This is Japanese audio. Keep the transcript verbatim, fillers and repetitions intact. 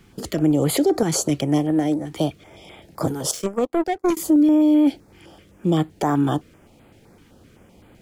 行くためにお仕事はしなきゃならないので、この仕事がですね、またま